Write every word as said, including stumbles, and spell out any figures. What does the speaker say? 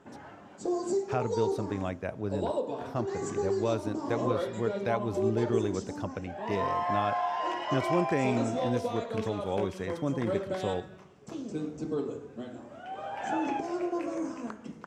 how to build something like that within a company. That wasn't, that was, where, that was literally what the company did. Not, you know, it's one thing, and this is what consultants will always say, it's one thing to consult. To, to Berlin right now.